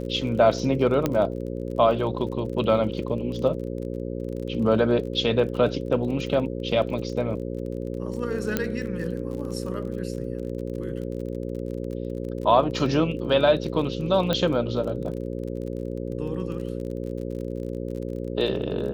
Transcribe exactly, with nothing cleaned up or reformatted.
Şimdi dersini görüyorum ya, aile hukuku bu dönemki konumuzda. Şimdi böyle bir şeyde pratikte bulmuşken şey yapmak istemiyorum. Fazla özele girmeyelim ama sorabilirsin yani. Buyur. Abi çocuğun velayeti konusunda anlaşamıyoruz herhalde. Doğrudur. Ee,